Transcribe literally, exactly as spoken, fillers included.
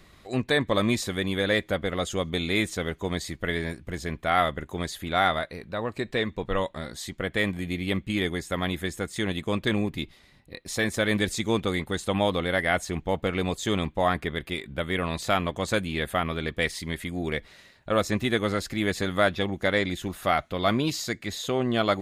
Un tempo la Miss veniva eletta per la sua bellezza, per come si pre- presentava, per come sfilava, e da qualche tempo però eh, si pretende di riempire questa manifestazione di contenuti eh, senza rendersi conto che in questo modo le ragazze, un po' per l'emozione, un po' anche perché davvero non sanno cosa dire, fanno delle pessime figure. Allora sentite cosa scrive Selvaggia Lucarelli sul Fatto. La Miss che sogna la